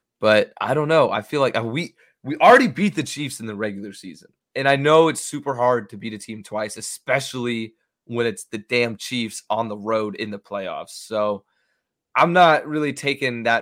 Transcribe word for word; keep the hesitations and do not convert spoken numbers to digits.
But I don't know. I feel like we we already beat the Chiefs in the regular season. And I know it's super hard to beat a team twice, especially when it's the damn Chiefs on the road in the playoffs. So I'm not really taking that